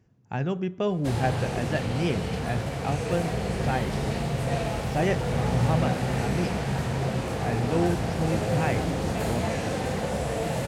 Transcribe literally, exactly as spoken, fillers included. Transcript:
I know people who have the exact name as Alfian Sa'at, Syed Mohamed Ahmed, and Loh Choo Kiat Robert.